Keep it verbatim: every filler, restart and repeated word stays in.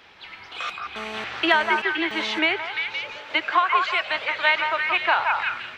Yeah, this is Missus Schmidt. The coffee shipment is ready for pickup.